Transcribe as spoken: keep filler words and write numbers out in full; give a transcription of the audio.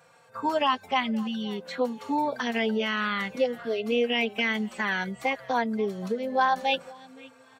คู่รักกันดีชมพู่อารยายังเผยในรายการสามแซ่บตอนหนึ่งด้วยว่าไม่